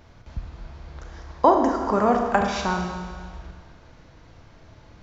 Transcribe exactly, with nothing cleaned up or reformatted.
отдых курорт аршан